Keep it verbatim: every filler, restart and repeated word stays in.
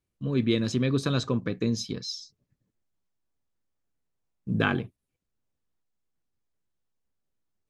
Muy bien, así me gustan las competencias. Dale.